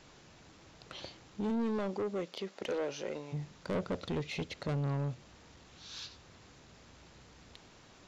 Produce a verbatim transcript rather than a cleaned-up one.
Я не могу войти в приложение. Как отключить каналы?